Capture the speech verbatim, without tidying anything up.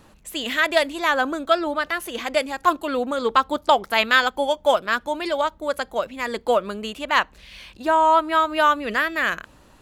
สี่ห้าเดือนที่แล้วแล้วมึงก็รู้มาตั้งสี่ห้าเดือนที่แล้วตอนกูรู้มึงรู้ปะกูตกใจมากแล้วกูก็โกรธมากกูไม่รู้ว่ากูจะโกรธพี่นัทหรือโกรธมึงดีที่แบบยอมยอมยอมอยู่นั่นน่ะ